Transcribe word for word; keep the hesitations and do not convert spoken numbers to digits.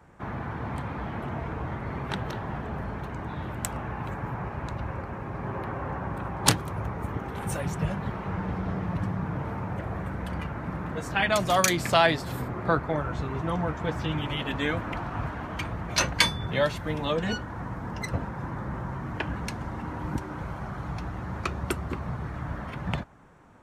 Size dead. This tie down's already sized per corner, so there's no more twisting you need to do. They are spring loaded.